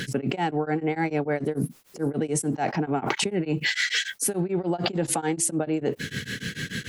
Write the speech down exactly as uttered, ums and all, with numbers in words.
But again, we're in an area where there there really isn't that kind of opportunity. So we were lucky to find somebody that